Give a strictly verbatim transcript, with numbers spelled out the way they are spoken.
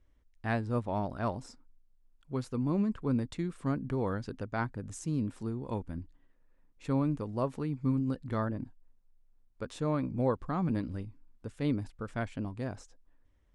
as of all else, was the moment when the two front doors at the back of the scene flew open, showing the lovely moonlit garden, but showing more prominently the famous professional guest.